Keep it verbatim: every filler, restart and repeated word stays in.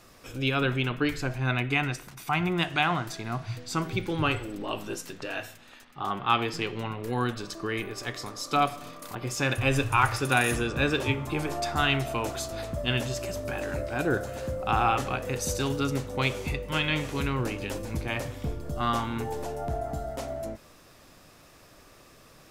the other vino breaks I've had, again, is finding that balance, you know? Some people might love this to death. Um, obviously, it won awards. It's great. It's excellent stuff. Like I said, as it oxidizes, as it, it give it time, folks, and it just gets better and better. Uh, but it still doesn't quite hit my nine point oh region, okay? Um,